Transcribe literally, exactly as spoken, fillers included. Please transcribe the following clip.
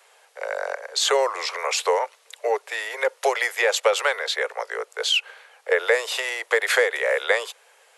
ε, σε όλους γνωστό ότι είναι πολυδιασπασμένες οι αρμοδιότητες. Ελέγχει η περιφέρεια, ελέγχει